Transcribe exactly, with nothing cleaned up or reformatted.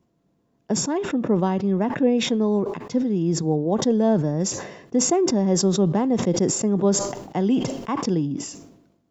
Aside from providing recreational activities for water lovers the centre has also benefited Singapore's elite athletes